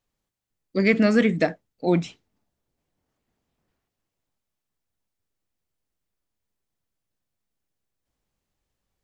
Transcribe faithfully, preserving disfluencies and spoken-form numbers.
وجهة نظري في ده، قولي.